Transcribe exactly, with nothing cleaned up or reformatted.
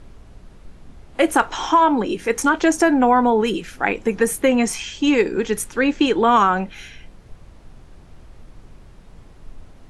It's a palm leaf. It's not just a normal leaf, right? Like, this thing is huge. It's three feet long.